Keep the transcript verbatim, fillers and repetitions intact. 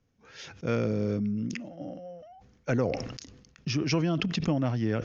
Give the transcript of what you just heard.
Euh, alors, je, je reviens un tout petit peu en arrière.